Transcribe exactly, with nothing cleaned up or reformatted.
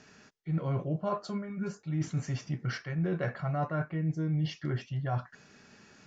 In Europa zumindest ließen sich die Bestände der Kanadagänse nicht durch die Jagd